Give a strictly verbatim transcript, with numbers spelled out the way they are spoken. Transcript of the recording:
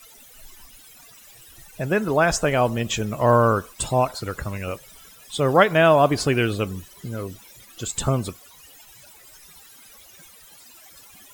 And then the last thing I'll mention are talks that are coming up. So right now, obviously, there's um, you know, just tons of